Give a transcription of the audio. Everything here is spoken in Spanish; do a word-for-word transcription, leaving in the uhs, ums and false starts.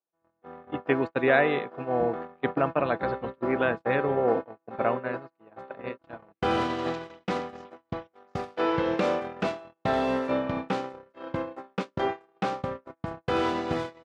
¿Y te gustaría, eh, como, qué plan para la casa? ¿Construirla de cero o, o comprar una de esas que ya está hecha?